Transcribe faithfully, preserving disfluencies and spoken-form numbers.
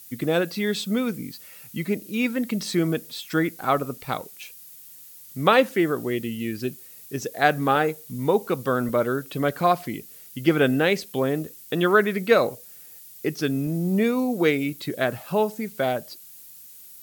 You can add it to your smoothies. You can even consume it straight out of the pouch. My favorite way to use it is to add my mocha burn butter to my coffee. You give it a nice blend and you're ready to go. It's a new way to add healthy fats